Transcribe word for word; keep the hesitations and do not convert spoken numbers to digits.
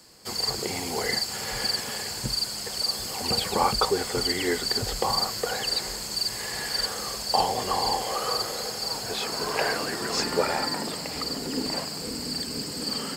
from anywhere. On this rock cliff over here is a good spot, but all in all, it's really, really what happens.